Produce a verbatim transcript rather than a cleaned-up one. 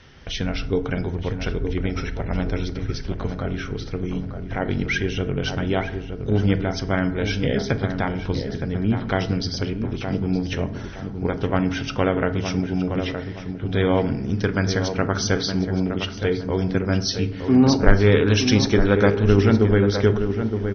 naszego okręgu wyborczego, gdzie większość parlamentarzystów jest tylko w Kaliszu, Ostrowie i prawie nie przyjeżdża do Leszna. Ja głównie pracowałem w Lesznie z efektami pozytywnymi. W każdym w zasadzie mógłbym mówić o uratowaniu przedszkola w Rawiczu, mógłbym mówić tutaj o interwencjach w sprawach S E P S, mógłbym mówić tutaj o interwencji w sprawie leszczyńskiej delegatury Urzędu Wojewódzkiego.